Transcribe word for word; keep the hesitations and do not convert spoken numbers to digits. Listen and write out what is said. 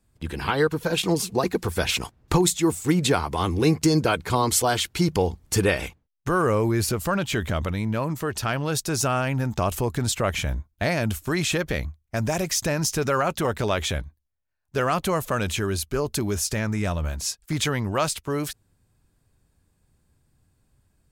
You can hire professionals like a professional. Post your free job on linkedin dot com slash people today. Burrow is a furniture company known for timeless design and thoughtful construction, and free shipping, and that extends to their outdoor collection. Their outdoor furniture is built to withstand the elements, featuring rust-proof